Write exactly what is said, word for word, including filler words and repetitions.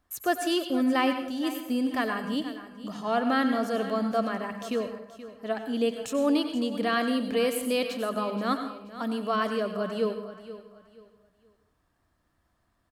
त्यसपछि उनलाई तिस दिनका लागि घरमा नजरबन्दमा राखियो र इलेक्ट्रोनिक निगरानी ब्रेसलेट लगाउन अनिवार्य गरियो।